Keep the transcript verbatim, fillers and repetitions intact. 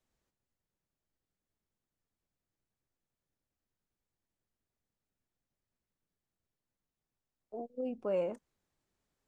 Uy, pues.